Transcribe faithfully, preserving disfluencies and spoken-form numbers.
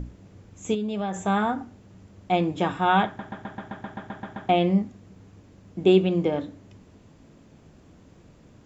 Srinivasa and Jahat and Devinder.